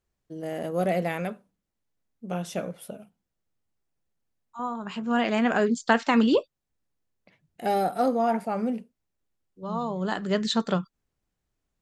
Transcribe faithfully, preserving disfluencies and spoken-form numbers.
ورق العنب بعشقه بصراحة. اه بحب ورق العنب قوي. انت بتعرفي تعمليه؟ اه، آه، بعرف اعمله. واو، لا بجد شاطرة.